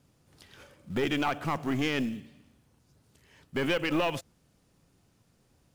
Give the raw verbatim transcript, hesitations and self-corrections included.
They did not comprehend that every love